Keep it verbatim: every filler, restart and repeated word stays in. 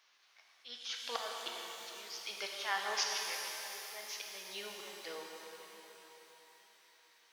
Each plugin used in the channel strip opens in a new window.